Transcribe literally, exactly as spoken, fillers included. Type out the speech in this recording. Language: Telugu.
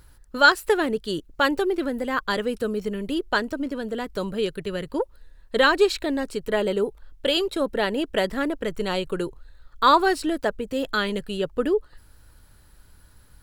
వాస్తవానికి, పంతొమ్మిది వందల అరవై తొమ్మిది నుండి పంతొమ్మిది వందల తొంభై ఒకటి వరకు రాజేష్ ఖన్నా చిత్రాలలో ప్రేమ్ చోప్రానే ప్రధాన ప్రతినాయకుడు, ఆవాజ్లో తప్పితే ఆయనకు ఎప్పుడూ.